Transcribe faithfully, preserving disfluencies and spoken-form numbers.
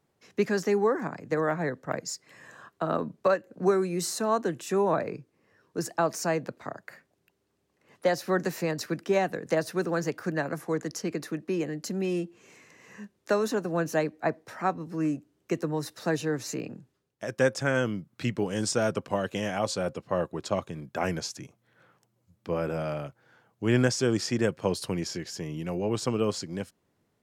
because they were high. They were a higher price. Uh, but where you saw the joy was outside the park. That's where the fans would gather. That's where the ones that could not afford the tickets would be. And to me, those are the ones I, I probably get the most pleasure of seeing. At that time, people inside the park and outside the park were talking dynasty. But uh, we didn't necessarily see that post twenty sixteen. You know, what were some of those significant